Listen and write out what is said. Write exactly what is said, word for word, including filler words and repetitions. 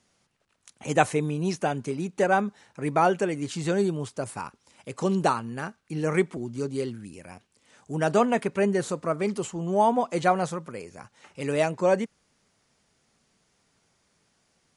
e da femminista ante litteram ribalta le decisioni di Mustafa e condanna il ripudio di Elvira. Una donna che prende il sopravvento su un uomo è già una sorpresa, e lo è ancora di più